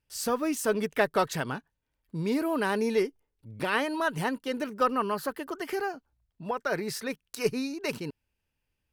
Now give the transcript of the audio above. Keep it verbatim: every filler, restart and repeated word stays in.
सबै सङ्गीतका कक्षामा मेरो नानीले गायनमा ध्यान केन्द्रित गर्न नसकेको देखेर म त रिसले केही देखिनँ।